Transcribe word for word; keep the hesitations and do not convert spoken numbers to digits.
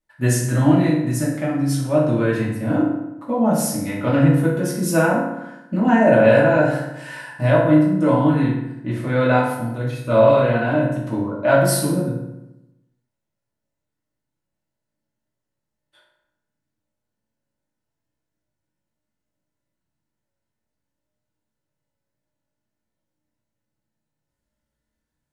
Desse drone, dizendo que era um disco voador. A gente, hã? Como assim? Aí quando a gente foi pesquisar, não era, era realmente um drone. E foi olhar a fundo a história, né? Tipo, é absurdo.